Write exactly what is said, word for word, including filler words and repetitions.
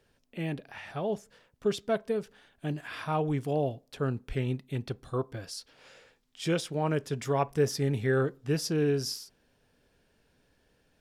and health perspective, and how we've all turned pain into purpose. Just wanted to drop this in here. This is